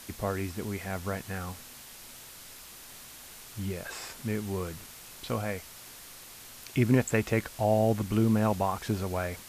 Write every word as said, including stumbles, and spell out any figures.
parties that we have right now? Yes, it would. So hey, even if they take all the blue mailboxes away,